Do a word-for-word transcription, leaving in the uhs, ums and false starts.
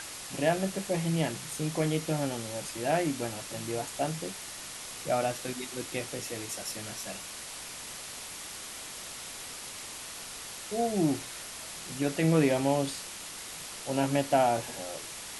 Realmente fue genial. Cinco añitos en la universidad y bueno, aprendí bastante y ahora estoy viendo qué especialización hacer. Uf, yo tengo, digamos, unas metas